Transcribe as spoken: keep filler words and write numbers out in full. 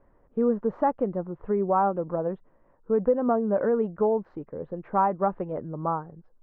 He was the second of the three Wilder brothers who had been among the early gold-seekers and tried roughing it in the mines.